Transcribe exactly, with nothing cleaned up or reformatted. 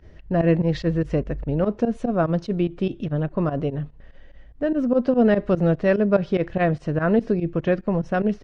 Narednih šezdesetak minuta sa vama će biti Ivana Komadina. Danas gotovo nepoznat Erlebah je krajem sedamnaestog i početkom osamnaestog